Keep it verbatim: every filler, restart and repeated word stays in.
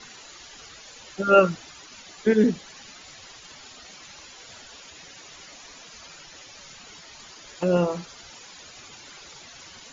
Ờ. Ừm. Ờ.